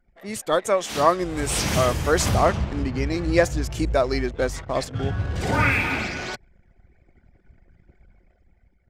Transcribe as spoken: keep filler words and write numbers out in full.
he starts out strong in this uh, first stock in the beginning. He has to just keep that lead as best as possible.